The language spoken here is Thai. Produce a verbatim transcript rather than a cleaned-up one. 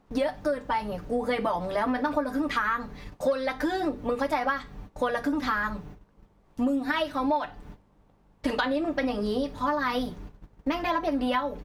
เยอะเกินไปไงกูเคยบอกมึงแล้วมันต้องคนละครึ่งทางคนละครึ่งมึงเข้าใจป่ะคนละครึ่งทางมึงให้เขาหมดถึงตอนนี้มึงเป็นอย่างนี้เพราะอะไรแม่งได้รับอย่างเดียว